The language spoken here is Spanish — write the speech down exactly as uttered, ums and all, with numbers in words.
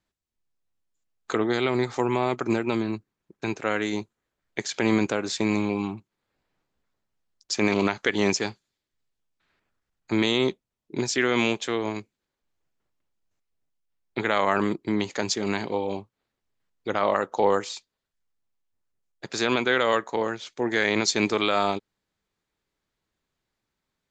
Creo que es la única forma de aprender también, entrar y experimentar sin ningún, sin ninguna experiencia. A mí me sirve mucho grabar m- mis canciones o grabar covers, especialmente grabar covers porque ahí no siento la,